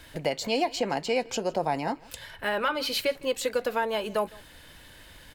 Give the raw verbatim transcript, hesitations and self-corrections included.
Serdecznie. Jak się macie? Jak przygotowania? E, mamy się świetnie, przygotowania idą